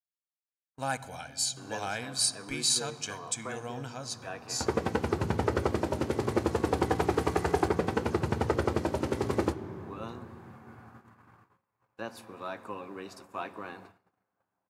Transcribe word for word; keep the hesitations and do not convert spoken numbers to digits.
Likewise, wives, be subject to your own husbands. Well, that's what I call a race to five grand.